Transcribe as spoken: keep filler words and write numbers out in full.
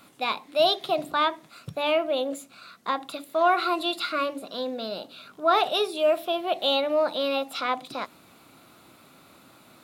that they can flap their wings up to four hundred times a minute. What is your favorite animal and its habitat?